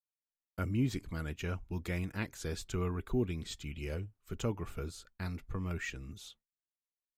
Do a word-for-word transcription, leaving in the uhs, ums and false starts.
A music manager will gain access to a recording studio, photographers, and promotions.